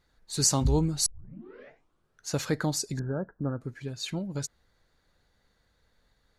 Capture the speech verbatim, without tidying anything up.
Ce syndrome, sa fréquence exacte dans la population reste